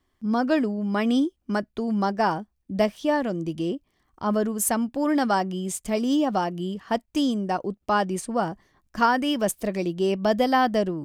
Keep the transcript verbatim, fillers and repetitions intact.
ಮಗಳು ಮಣಿ ಮತ್ತು ಮಗ ದಹ್ಯಾರೊಂದಿಗೆ, ಅವರು ಸಂಪೂರ್ಣವಾಗಿ ಸ್ಥಳೀಯವಾಗಿ ಹತ್ತಿಯಿಂದ ಉತ್ಪಾದಿಸುವ ಖಾದಿ ವಸ್ತ್ರಗಳಿಗೆ ಬದಲಾದರು.